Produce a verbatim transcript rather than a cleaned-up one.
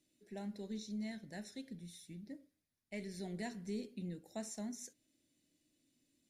Plante originaire d'Afrique du Sud, elles ont gardé une croissance